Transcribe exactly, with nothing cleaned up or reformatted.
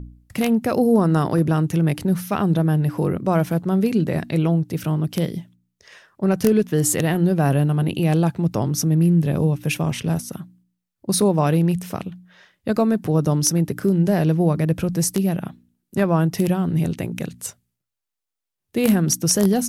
Kränka och håna och ibland till och med knuffa andra människor bara för att man vill det är långt ifrån okej. Och naturligtvis är det ännu värre när man är elak mot dem som är mindre och försvarslösa. Och så var det i mitt fall. Jag gav mig på dem som inte kunde eller vågade protestera. Jag var en tyrann helt enkelt. Det är hemskt att säga